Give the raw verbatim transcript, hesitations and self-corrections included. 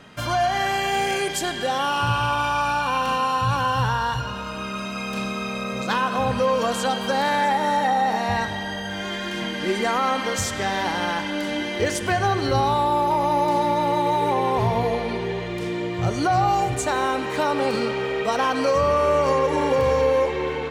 Afraid to die, 'cause I don't know what's up there beyond the sky. It's been a long, a long time coming, but I know